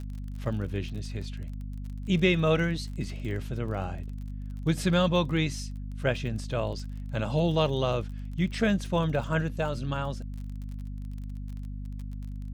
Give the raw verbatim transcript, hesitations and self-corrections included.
from Revisionist History. eBay Motors is here for the ride. With some elbow grease, fresh installs, and a whole lot of love, you transformed one hundred thousand miles